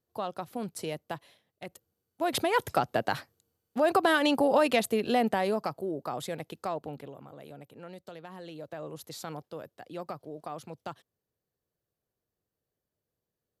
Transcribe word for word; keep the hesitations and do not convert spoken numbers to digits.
pakko alkaa funtsia, että, että voinko mä jatkaa tätä? Voinko mä niin kuin oikeasti lentää joka kuukausi jonnekin kaupunkilomalle jonnekin? No nyt oli vähän liioitellusti sanottu, että joka kuukausi, mutta